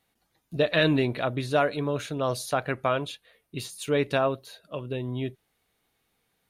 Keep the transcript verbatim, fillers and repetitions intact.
The ending, a bizarre emotional sucker punch, is straight out of the new